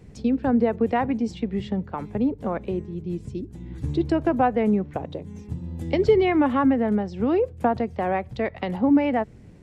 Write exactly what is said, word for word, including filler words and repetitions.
team from the Abu Dhabi Distribution Company, or A D D C, to talk about their new project. Engineer Mohammed Al Mazroui, project director, and Humaid